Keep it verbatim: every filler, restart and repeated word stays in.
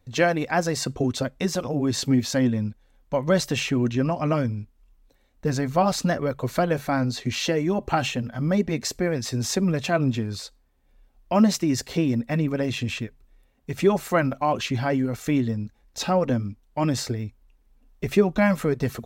The journey as a supporter isn't always smooth sailing, but rest assured you're not alone. There's a vast network of fellow fans who share your passion and may be experiencing similar challenges. Honesty is key in any relationship. If your friend asks you how you are feeling, tell them honestly. If you're going through a difficult